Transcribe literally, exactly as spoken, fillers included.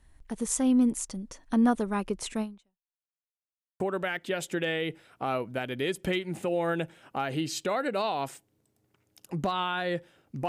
At the same instant, another ragged stranger. Quarterback yesterday, uh, that it is Payton Thorne. Uh, he started off by...